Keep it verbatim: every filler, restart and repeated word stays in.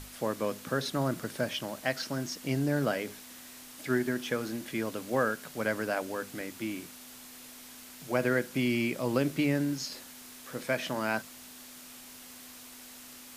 for both personal and professional excellence in their life through their chosen field of work, whatever that work may be. Whether it be Olympians, professional athletes,